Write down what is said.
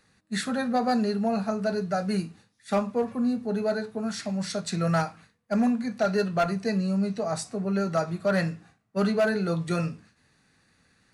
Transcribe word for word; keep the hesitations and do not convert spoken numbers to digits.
কিশোরের বাবা নির্মল হালদারের দাবি, সম্পর্ক নিয়ে পরিবারের কোনো সমস্যা ছিল না, এমনকি তাদের বাড়িতে নিয়মিত আসতো বলেও দাবি করেন পরিবারের লোকজন।